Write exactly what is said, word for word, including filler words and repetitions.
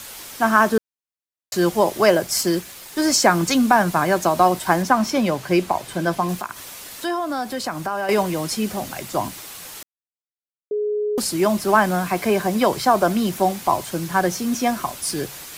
那他就吃或为了吃，就是想尽办法要找到船上现有可以保存的方法。最后呢，就想到要用油漆桶来装。使用之外呢，还可以很有效的密封保存它的新鲜好吃。